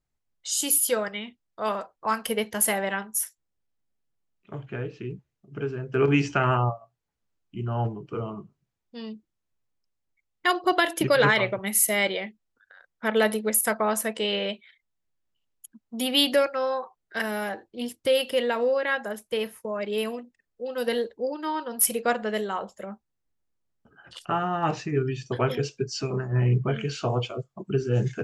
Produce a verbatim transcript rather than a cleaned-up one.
Scissione, o, o anche detta Severance. Ok, sì, ho presente. L'ho vista in home, però... Mm. È un po' Di cosa particolare parla? come serie. Parla di questa cosa che dividono eh, il te che lavora dal te fuori e un- uno, del- uno non si ricorda dell'altro. Ah, sì, ho visto qualche spezzone in qualche Mm. social, ho presente.